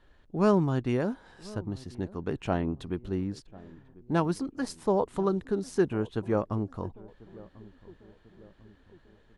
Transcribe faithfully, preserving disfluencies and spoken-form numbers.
"Well, my dear," said Missus Nickleby, trying to be pleased, "now isn't this thoughtful and considerate of your uncle?"